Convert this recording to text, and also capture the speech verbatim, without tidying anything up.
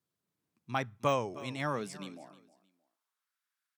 my bow in arrows anymore.